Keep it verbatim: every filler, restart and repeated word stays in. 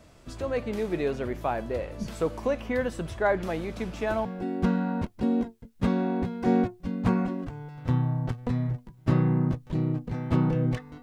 I'm still making new videos every five days. So click here to subscribe to my YouTube channel.